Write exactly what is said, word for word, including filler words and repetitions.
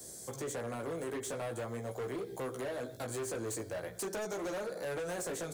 ಮೂರ್ತಿ ಶರಣರು ನಿರೀಕ್ಷಣಾ ಜಾಮೀನು ಕೋರಿ ಕೋರ್ಟ್ಗೆ ಅರ್ಜಿ ಸಲ್ಲಿಸಿದ್ದಾರೆ. ಚಿತ್ರದುರ್ಗದ ಎರಡನೇ ಸೆಷನ್ಸ್